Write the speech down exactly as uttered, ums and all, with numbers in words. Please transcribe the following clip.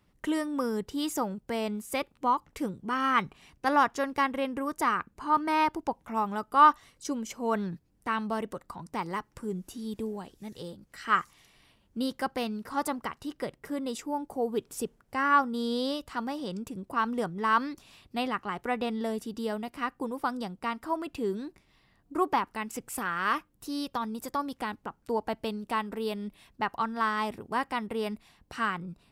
เครื่องมือที่ส่งเป็นเซตบ็อกซ์ถึงบ้านตลอดจนการเรียนรู้จากพ่อแม่ผู้ปกครองแล้วก็ชุมชนตามบริบทของแต่ละพื้นที่ด้วยนั่นเองค่ะนี่ก็เป็นข้อจำกัดที่เกิดขึ้นในช่วงโควิด สิบเก้า นี้ทำให้เห็นถึงความเหลื่อมล้ำในหลากหลายประเด็นเลยทีเดียวนะคะคุณผู้ฟังอย่างการเข้าไม่ถึงรูปแบบการศึกษาที่ตอนนี้จะต้องมีการปรับตัวไปเป็นการเรียนแบบออนไลน์หรือว่าการเรียนผ่าน